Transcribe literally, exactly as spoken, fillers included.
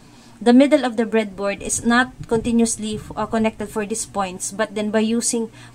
the middle of the breadboard is not continuously uh, connected for these points, but then by using